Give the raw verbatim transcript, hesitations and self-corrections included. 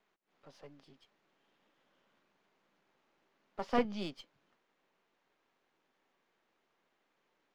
Посадить. Посадить.